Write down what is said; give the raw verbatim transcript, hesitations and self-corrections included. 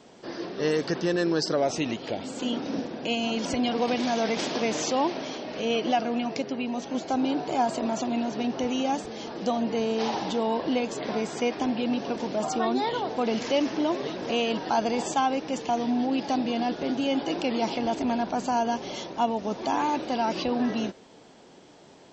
Eh, ¿Qué tiene nuestra basílica? Sí, eh, el señor gobernador expresó eh, la reunión que tuvimos justamente hace más o menos veinte días, donde yo le expresé también mi preocupación por el templo. Eh, el padre sabe que he estado muy también al pendiente, que viajé la semana pasada a Bogotá, traje un video